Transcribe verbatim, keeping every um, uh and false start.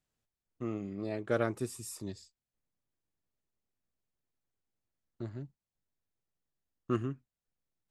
Hmm, yani garanti sizsiniz. Hı hı. Hı hı.